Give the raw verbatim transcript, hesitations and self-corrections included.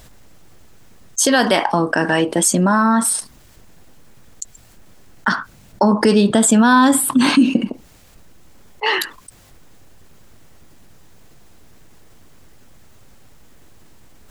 白でお伺いいたします。あ、お送りいたします。